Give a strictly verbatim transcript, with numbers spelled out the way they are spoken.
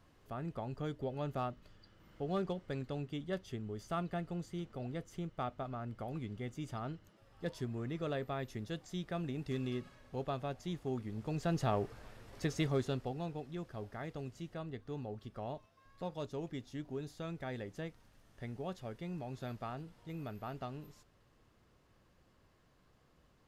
反港區國安法。保安局並凍結一傳媒三間公司共一千八百萬港元嘅資產。一傳媒呢個禮拜傳出資金鏈斷裂，冇辦法支付員工薪酬。即使去信保安局要求解凍資金，亦都冇結果。多個組別主管相繼離職。蘋果財經網上版、英文版等